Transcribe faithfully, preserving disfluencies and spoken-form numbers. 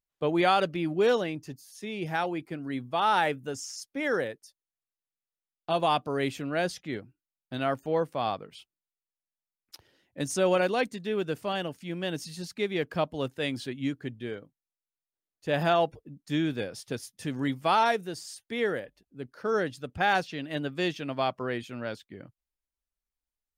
but we ought to be willing to see how we can revive the spirit of Operation Rescue and our forefathers. And so what I'd like to do with the final few minutes is just give you a couple of things that you could do to help do this, to, to revive the spirit, the courage, the passion, and the vision of Operation Rescue.